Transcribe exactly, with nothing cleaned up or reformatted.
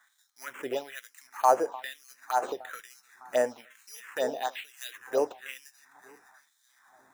Once again, we have a composite fin with a plastic coating, and the teal fin actually has built-in